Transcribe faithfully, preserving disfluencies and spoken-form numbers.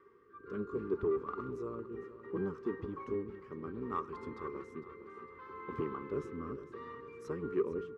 Dann kommt eine doofe Ansage und nach dem Piepton kann man eine Nachricht hinterlassen. Und wie man das macht, zeigen wir euch